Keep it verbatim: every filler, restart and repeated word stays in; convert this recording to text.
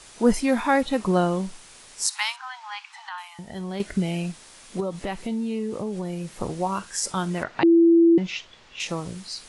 With your heart aglow, spangling Lake Tenaya and Lake May will beckon you away for walks on their ice shores.